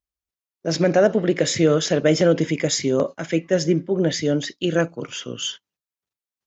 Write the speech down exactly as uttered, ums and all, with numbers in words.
L'esmentada publicació serveix de notificació a efectes d'impugnacions i recursos.